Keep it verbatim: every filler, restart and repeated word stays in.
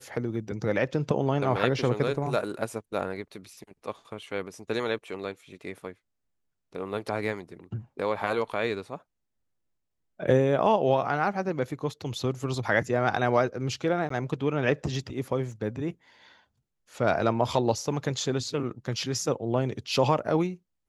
حلو جدا. انت لعبت انت اونلاين طب او ما حاجه لعبتش شبه كده اونلاين؟ طبعا؟ لا للاسف، لا انا جبت بي سي متاخر شويه. بس انت ليه ما لعبتش اونلاين في جي تي اي خمسة؟ ده الاونلاين بتاعها جامد يا ابني، ده هو الحياه الواقعيه ده، صح؟ اه آه، وانا عارف حتى يبقى في كاستم سيرفرز وحاجات. يعني انا وع- المشكله انا أنا ممكن تقول انا لعبت جي تي اي خمسة بدري، فلما خلصت ما كانش لسه ما كانش لسه الاونلاين اتشهر قوي.